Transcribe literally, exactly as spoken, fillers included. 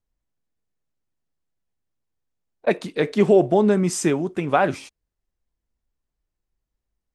É que, é que robô no M C U tem vários.